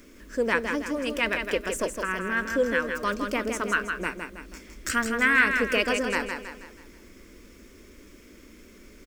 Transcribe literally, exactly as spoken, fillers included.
คือแบบถ้าช่วงนี้แกแบบเก็บประสบการณ์มากขึ้นนะตอนที่แกไปสมัครแบบครั้งหน้าคือแกก็จะแบบ